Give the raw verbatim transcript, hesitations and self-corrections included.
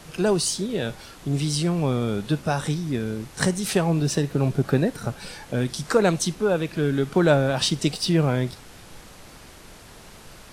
Là aussi, euh, une vision euh, de Paris euh, très différente de celle que l'on peut connaître, euh, qui colle un petit peu avec le, le pôle architecture hein,